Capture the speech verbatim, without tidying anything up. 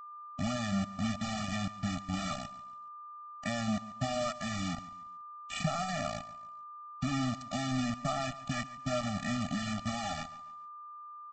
when we go against His will. And for a child who's only five, six, seven, eight years old,